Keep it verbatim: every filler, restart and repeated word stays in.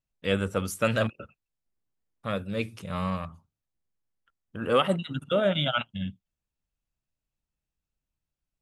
ايه ده؟ طب استنى بقى. احمد مكي، اه. الواحد بس هو يعني.